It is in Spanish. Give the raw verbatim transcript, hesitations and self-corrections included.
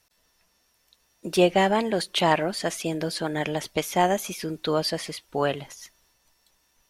Llegaban los charros haciendo sonar las pesadas y suntuosas espuelas.